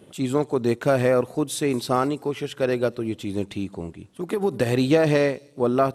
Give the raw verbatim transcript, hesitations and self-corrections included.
चीज़ों को देखा है और ख़ुद से इंसान ही कोशिश करेगा तो ये चीज़ें ठीक होंगी। क्योंकि वो दहरिया है, वो अल्लाह